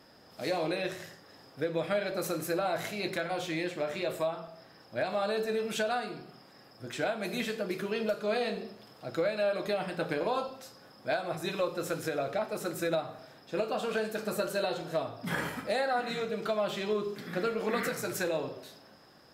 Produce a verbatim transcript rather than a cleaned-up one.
היה הולך ובוחר את הסלסלה הכי יקרה שיש והכי יפה, והיה מעלה את זה לירושלים. וכשהיה מגיש את הביקורים לכהן, הכהן היה לוקח את הפירות והיה מחזיר לו את הסלסלה. קח את הסלסלה, שלא תחשוב שאני צריך את הסלסלה שלך. אין עניות במקום העשירות, הקדוש ברוך הוא לא צריך סלסלאות.